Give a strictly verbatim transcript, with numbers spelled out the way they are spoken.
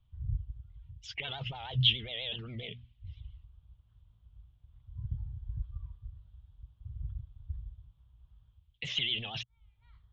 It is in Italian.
Scarafaggi vermi. Sì, no.